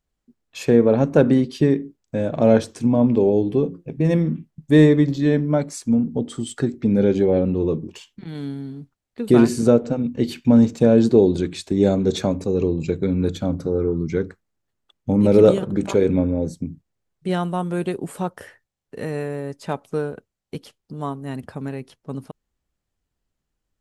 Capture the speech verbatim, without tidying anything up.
şey var. Hatta bir iki e, araştırmam da oldu. E, Benim verebileceğim maksimum otuz kırk bin lira civarında olabilir. Hmm, güzel. Gerisi zaten ekipman ihtiyacı da olacak işte. Yanında çantalar olacak, önünde çantalar olacak. Onlara Peki bir da bütçe yandan ayırmam lazım. bir yandan böyle ufak eee, çaplı ekipman yani kamera ekipmanı